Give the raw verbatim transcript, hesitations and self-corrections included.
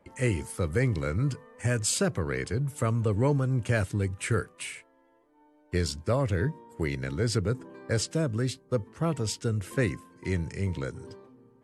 the eighth of England had separated from the Roman Catholic Church. His daughter, Queen Elizabeth, established the Protestant faith in England.